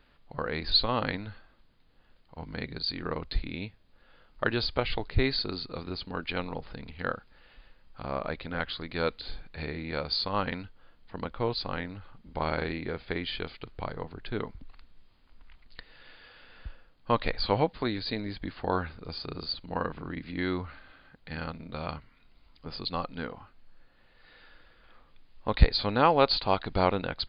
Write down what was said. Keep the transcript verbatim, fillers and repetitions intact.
or a sine omega zero t are just special cases of this more general thing here. Uh, I can actually get a uh, sine from a cosine by a phase shift of pi over two. Okay, so hopefully you've seen these before. This is more of a review, and uh, this is not new. Okay, so now let's talk about an exponential.